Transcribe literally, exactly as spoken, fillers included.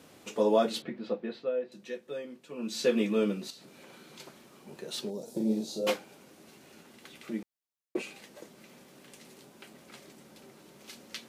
By the way, I just picked this up yesterday. It's a Jet Beam, two hundred seventy lumens. Look how small that thing is. Uh, it's pretty good.